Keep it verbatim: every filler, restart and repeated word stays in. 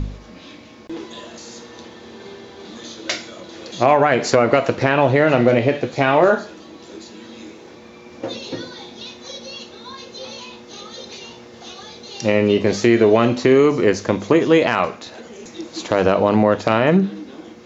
All right, so I've got the panel here and I'm going to hit the power. And you can see the one tube is completely out. Let's try that one more time.